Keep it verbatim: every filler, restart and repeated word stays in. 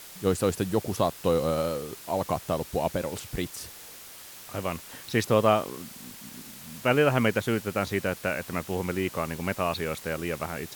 joissa, joista joku saattoi ö, alkaa tai loppua Aperol Spritz. Aivan. Siis tuota, välillähän meitä syytetään siitä, että, että me puhumme liikaa niin kuin meta-asioista ja liian vähän itse